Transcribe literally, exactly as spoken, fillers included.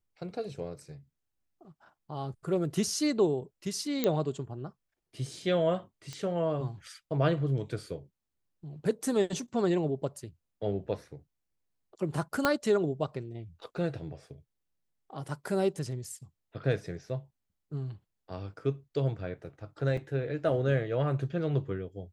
판타지 좋아하지. 아, 그러면 디씨도, 디씨 영화도 좀 봤나? 디씨 영화? 디씨 영화 어. 아, 많이 보지 못했어. 어, 배트맨, 슈퍼맨 이런 거 못 봤지? 어, 못 봤어. 그럼 다크나이트 이런 거 못 봤겠네. 다크나이트 안 봤어. 아, 다크나이트 재밌어. 다크나이트 재밌어? 응. 아, 그것도 한번 봐야겠다. 다크나이트 일단 오늘 영화 한 두 편 정도 보려고.